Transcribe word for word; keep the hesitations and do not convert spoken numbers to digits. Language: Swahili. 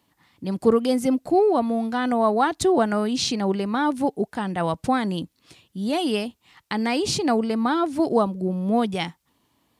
Ni mkurugenzi mkuu wa muungano wa watu wanaoishi na ulemavu ukanda wa Pwani. Yeye anaishi na ulemavu wa mguu mmoja.